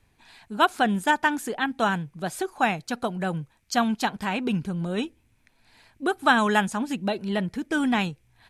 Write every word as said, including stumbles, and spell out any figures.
góp phần gia tăng sự an toàn và sức khỏe cho cộng đồng trong trạng thái bình thường mới. Bước vào làn sóng dịch bệnh lần thứ tư này,